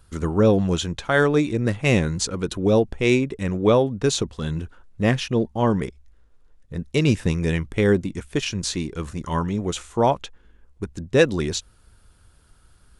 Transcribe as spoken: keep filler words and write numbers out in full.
The realm was entirely in the hands of its well-paid and well-disciplined national army, and anything that impaired the efficiency of the army was fraught with the deadliest